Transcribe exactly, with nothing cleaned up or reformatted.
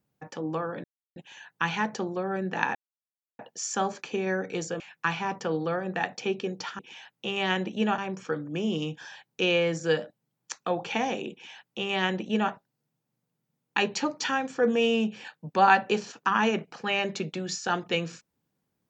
to learn. I had to learn that self-care is a, I had to learn that taking time and, you know, time for me is okay. And, you know, I took time for me, but if I had planned to do something